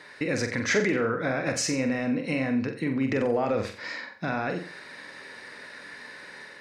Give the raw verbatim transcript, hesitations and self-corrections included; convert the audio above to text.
as a contributor uh, at C N N, and we did a lot of uh,